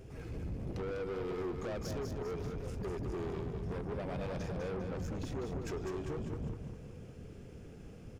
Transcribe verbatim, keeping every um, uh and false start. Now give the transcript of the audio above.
poder educarse, poder este, de alguna manera generar un oficio, muchos de ellos,